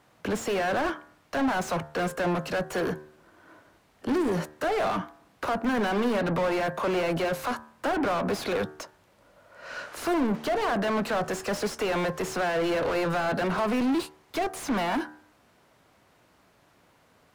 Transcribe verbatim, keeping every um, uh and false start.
applicera den här sortens demokrati? Litar jag på att mina medborgarkollegor fattar bra beslut? Funkar det här demokratiska systemet i Sverige och i världen? Har vi lyckats med